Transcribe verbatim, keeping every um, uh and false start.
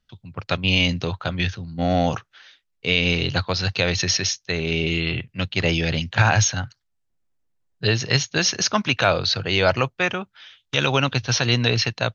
tus comportamientos, cambios de humor, eh, las cosas que a veces este, no quiere ayudar en casa. Es, es, es, es complicado sobrellevarlo, pero ya lo bueno que está saliendo de esa etapa